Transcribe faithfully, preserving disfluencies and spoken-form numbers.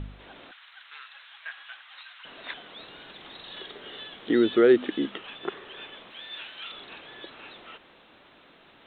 He was ready to eat.